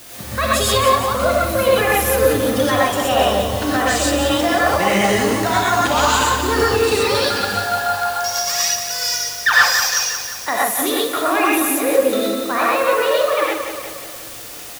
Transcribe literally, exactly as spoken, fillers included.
Hi, Chica. What flavor of smoothie would you like today? Marshmallow? Vanilla? No, usually. A sweet corn smoothie. Why?